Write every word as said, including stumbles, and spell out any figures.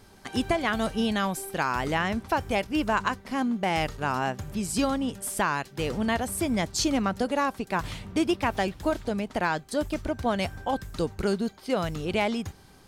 Italiano in Australia. Infatti arriva a Canberra Visioni Sarde, una rassegna cinematografica dedicata al cortometraggio che propone otto produzioni realizzate